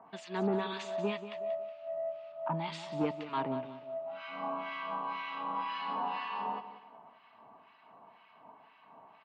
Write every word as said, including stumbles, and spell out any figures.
znamená svět a ne svět Marinu.